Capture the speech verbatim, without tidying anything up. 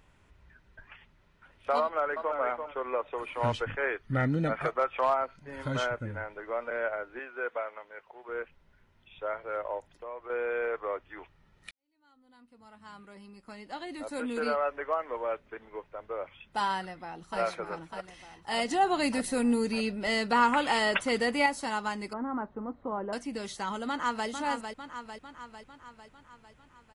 سلام علیکم و رحمت الله. صبح شما بخیر. ممنونم. خدمت شما هستیم بینندگان عزیز برنامه خوب شهر آفتاب رادیو. خیلی ممنونم که ما رو همراهی میکنید آقای دکتر نوری. شنوندگان رو باید میگفتم ببخشید. بله بله خواهش میکنم. جناب آقای دکتر نوری، به هر حال تعدادی از شنوندگان هم از شما سوالاتی داشتن. حالا من اولیش از من اول من اول من اول من اول